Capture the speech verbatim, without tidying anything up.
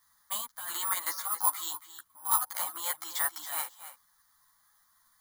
تعلیم نسواں کو بھی بہت اہمیت دی جاتی ہے۔